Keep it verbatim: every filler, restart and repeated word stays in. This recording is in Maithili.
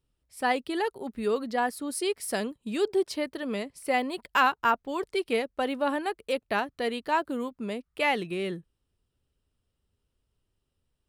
साइकिलक उपयोग जासूसीक सङ्ग युद्ध क्षेत्रमे सैनिक आ आपूर्ति के परिवहनक एकटा तरीकाक रूपमे कयल गेल।